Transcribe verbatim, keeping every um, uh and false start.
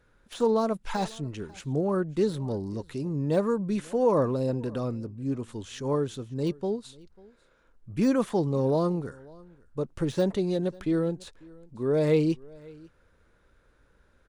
A lot of passengers, more dismal looking, never before landed on the beautiful shores of Naples. Beautiful no longer, but presenting in appearance gray.